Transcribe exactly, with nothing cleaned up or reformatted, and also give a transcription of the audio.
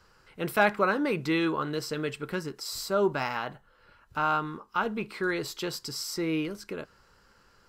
In fact, what I may do on this image, because it's so bad, um, I'd be curious just to see, let's get a,